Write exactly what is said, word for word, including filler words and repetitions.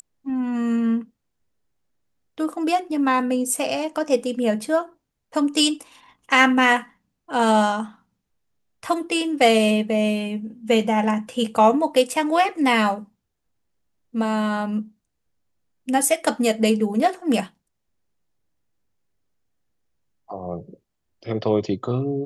Ừm, tôi không biết nhưng mà mình sẽ có thể tìm hiểu trước thông tin. À mà ờ, thông tin về về về Đà Lạt thì có một cái trang web nào mà nó sẽ cập nhật đầy đủ nhất không nhỉ? Ờ, theo tôi thì cứ